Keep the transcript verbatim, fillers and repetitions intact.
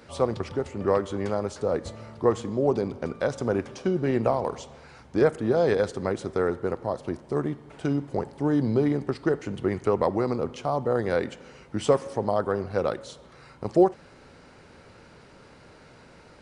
selling prescription drugs in the United States, grossing more than an estimated two billion dollars. The F D A estimates that there has been approximately thirty-two point three million prescriptions being filled by women of childbearing age who suffer from migraine headaches. Unfortunately,